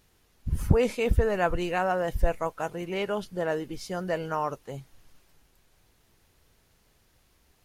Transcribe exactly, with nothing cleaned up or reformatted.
Fue jefe de la Brigada de Ferrocarrileros de la División del Norte.